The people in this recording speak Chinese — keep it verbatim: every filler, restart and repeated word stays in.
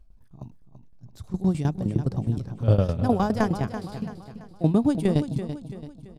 或许他本人不同意的。呃，那我要这样讲，我们会觉得